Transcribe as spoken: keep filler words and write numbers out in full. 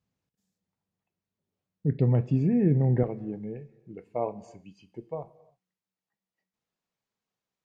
Automatisé et non gardienné, le phare ne se visite pas.